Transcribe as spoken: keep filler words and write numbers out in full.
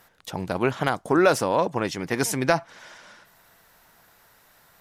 정답을 하나 골라서 보내주시면 되겠습니다.